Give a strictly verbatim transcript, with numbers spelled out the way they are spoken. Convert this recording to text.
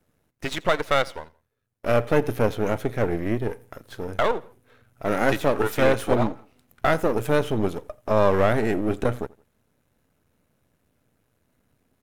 Did you play the first one? I played the first one. I think I reviewed it actually. Oh. And I Did thought the first one. Well? I thought the first one was all right. It was definitely.